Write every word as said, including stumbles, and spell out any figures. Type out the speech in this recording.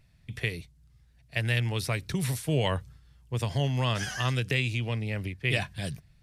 M V P, and then was like two for four with a home run on the day he won the M V P. Yeah.